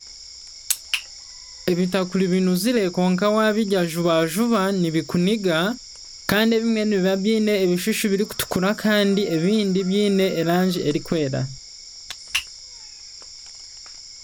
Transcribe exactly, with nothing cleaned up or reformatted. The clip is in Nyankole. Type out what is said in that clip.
Ebitakuri binuzire kwonka wabirya juba juba nibikuniga kandi ebimwe nibiba biine ebishushu birikutukura kandi ebindi biine erangi erikwera.